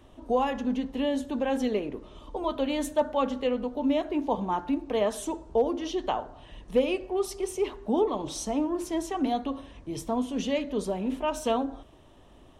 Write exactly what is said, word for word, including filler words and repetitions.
Código de Trânsito Brasileiro. O motorista pode ter o documento em formato impresso ou digital. Veículos que circulam sem o licenciamento estão sujeitos à infração